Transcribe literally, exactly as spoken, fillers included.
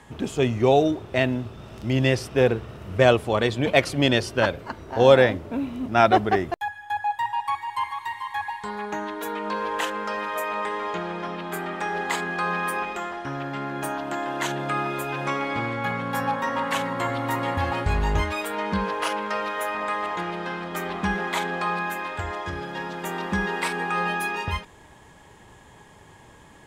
tussen jou en minister Belfort. Hij is nu ex-minister. Horing, na de break.